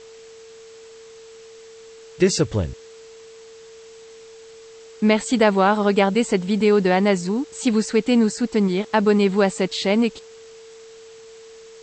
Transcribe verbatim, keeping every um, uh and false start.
Discipline. Merci d'avoir regardé cette vidéo de Hanazu. Si vous souhaitez nous soutenir, abonnez-vous à cette chaîne et